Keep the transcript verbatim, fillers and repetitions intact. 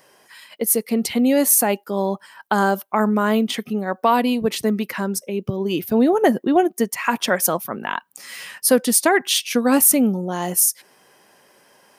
It's a continuous cycle of our mind tricking our body, which then becomes a belief. And we want to we want to detach ourselves from that. So to start stressing less,